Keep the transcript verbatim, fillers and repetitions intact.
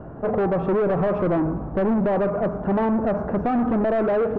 حقوق بشری رها شدم. در این بابت از تمام از کسانی که مرا لایق